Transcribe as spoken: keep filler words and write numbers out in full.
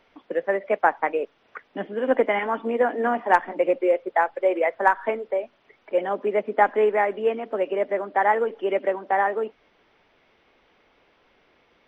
Pero ¿sabes qué pasa? Que nosotros lo que tenemos miedo no es a la gente que pide cita previa, es a la gente que no pide cita previa y viene porque quiere preguntar algo y quiere preguntar algo y